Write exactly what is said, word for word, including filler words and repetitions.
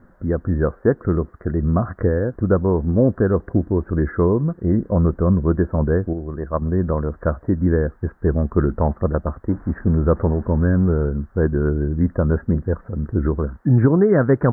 Il y a plusieurs siècles, lorsque les marquaires, tout d'abord, montaient leurs troupeaux sur les chaumes et, en automne, redescendaient pour les ramener dans leurs quartiers d'hiver. Espérons que le temps sera de la partie, puisque nous attendons quand même euh, près de huit à neuf mille personnes ce jour-là. Une journée avec un